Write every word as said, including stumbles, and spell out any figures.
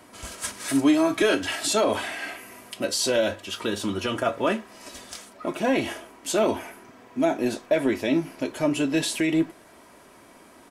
And we are good. So let's uh, just clear some of the junk out the way. Okay, so that is everything that comes with this three D